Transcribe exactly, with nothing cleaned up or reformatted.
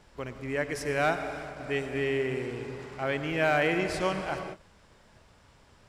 Conectividad que se da desde Avenida Edison hasta